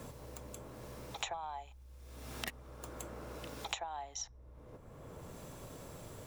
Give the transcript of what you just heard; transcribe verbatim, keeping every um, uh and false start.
Try. Tries.